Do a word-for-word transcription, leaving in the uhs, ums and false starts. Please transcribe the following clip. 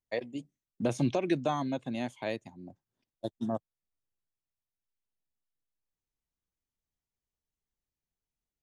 الحاجات دي. بس متارجت ده عامة يعني في حياتي عامة. لكن ما-